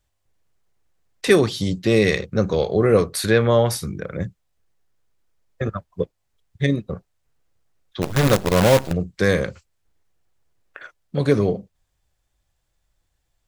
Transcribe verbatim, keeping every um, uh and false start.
手を引いて、なんか俺らを連れ回すんだよね。変な子だ、変な、そう、変な子だなと思って、まあけど、